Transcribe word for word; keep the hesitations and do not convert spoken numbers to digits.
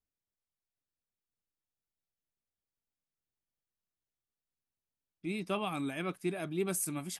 في طبعا لعيبه كتير قبليه، بس ما فيش